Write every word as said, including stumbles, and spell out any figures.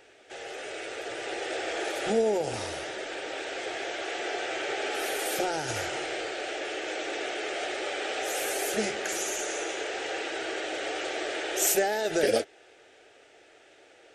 four, five, six, seven.